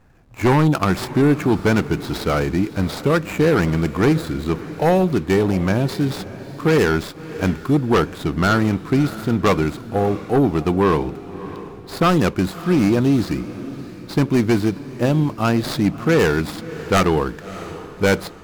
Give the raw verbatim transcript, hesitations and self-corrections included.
Join our Spiritual Benefit Society and start sharing in the graces of all the daily masses, prayers, and good works of Marian priests and brothers all over the world. Sign up is free and easy. Simply visit M I C prayers dot org. That's